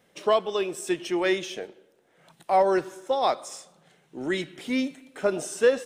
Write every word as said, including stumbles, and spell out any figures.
troubling situation, our thoughts repeat consistently